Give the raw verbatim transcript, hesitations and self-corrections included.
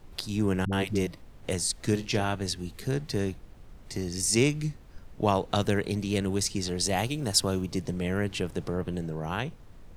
you and I did as good a job as we could to to zig while other Indiana whiskeys are zagging. That's why we did the marriage of the bourbon and the rye.